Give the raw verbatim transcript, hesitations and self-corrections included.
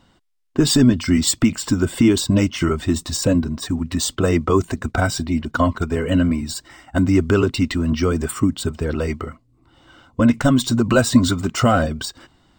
This imagery speaks to the fierce nature of his descendants, who would display both the capacity to conquer their enemies and the ability to enjoy the fruits of their labor. When it comes to the blessings of the tribes,